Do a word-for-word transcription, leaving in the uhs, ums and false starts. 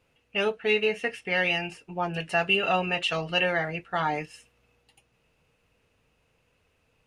No previous experience won the W. O. Mitchell Literary Prize.